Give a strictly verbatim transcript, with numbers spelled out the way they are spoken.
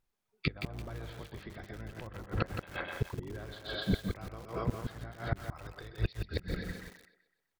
Quedaban varias fortificaciones por recorrer, incluidas Prado, Balmaceda, Navarrete y Santillana.